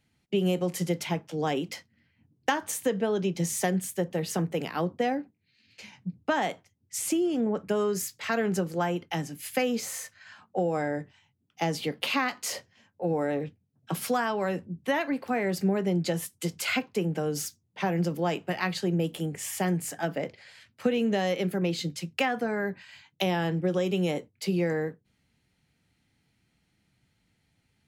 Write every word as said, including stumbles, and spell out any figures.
being able to detect light. That's the ability to sense that there's something out there. But seeing what those patterns of light as a face or as your cat or a flower, that requires more than just detecting those patterns of light, but actually making sense of it, putting the information together and relating it to your